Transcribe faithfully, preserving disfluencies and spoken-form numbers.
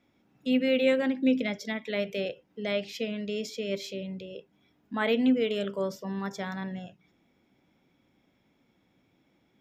ఈ వీడియో కనుక మీకు నచ్చినట్లయితే లైక్ చేయండి, షేర్ చేయండి. మరిన్ని వీడియోల కోసం మా ఛానల్ని